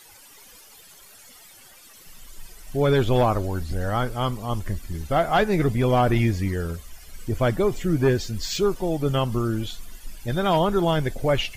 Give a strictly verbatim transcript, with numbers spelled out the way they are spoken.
Boy, there's a lot of words there. I, I'm, I'm confused. I, I think it'll be a lot easier if I go through this and circle the numbers, and then I'll underline the question